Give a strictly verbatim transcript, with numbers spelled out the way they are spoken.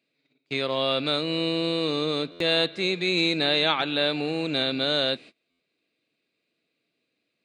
كراما كاتبين يعلمون ما